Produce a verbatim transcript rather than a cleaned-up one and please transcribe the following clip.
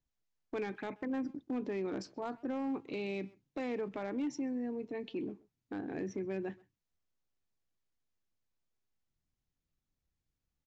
Bueno, acá apenas, como te digo, las cuatro, eh, pero para mí ha sido un día muy tranquilo, a decir verdad.